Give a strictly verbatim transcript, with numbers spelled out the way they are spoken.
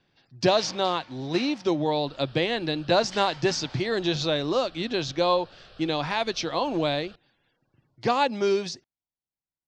does not leave the world abandoned, does not disappear and just say, look, you just go, you know, have it your own way. God moves